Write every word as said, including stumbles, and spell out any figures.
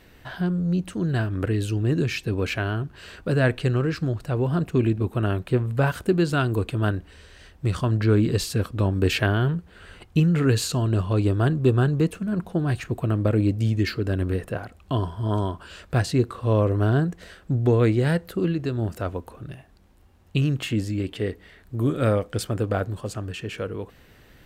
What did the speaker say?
هم میتونم رزومه داشته باشم و در کنارش محتوا هم تولید بکنم که وقت به زنگا که من میخوام جایی استخدام بشم، این رسانه های من به من بتونن کمک بکنن برای دیده شدن بهتر. آها، پس یک کارمند باید تولید محتوا کنه. این چیزیه که قسمت بعد میخواستم بهش اشاره بکنم.